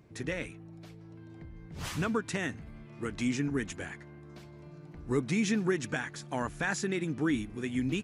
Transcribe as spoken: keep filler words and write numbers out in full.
today. Number ten. Rhodesian Ridgeback. Rhodesian Ridgebacks are a fascinating breed with a unique